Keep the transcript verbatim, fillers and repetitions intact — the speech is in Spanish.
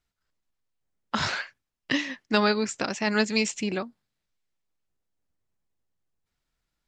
No me gusta, o sea, no es mi estilo.